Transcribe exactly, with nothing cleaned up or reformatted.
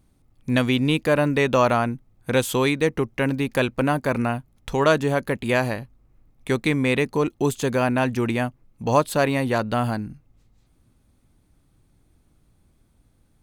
ਨਵੀਨੀਕਰਨ ਦੇ ਦੌਰਾਨ ਰਸੋਈ ਦੇ ਟੁੱਟਣ ਦੀ ਕਲਪਨਾ ਕਰਨਾ ਥੋੜ੍ਹਾ ਜਿਹਾ ਘਟੀਆ ਹੈ, ਕਿਉਂਕਿ ਮੇਰੇ ਕੋਲ ਉਸ ਜਗ੍ਹਾ ਨਾਲ ਜੁੜੀਆਂ ਬਹੁਤ ਸਾਰੀਆਂ ਯਾਦਾਂ ਹਨ।